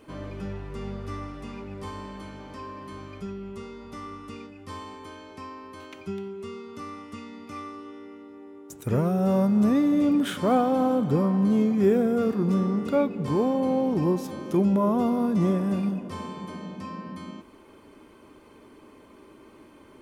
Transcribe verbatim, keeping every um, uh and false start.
Странным шагом неверным, как голос в тумане,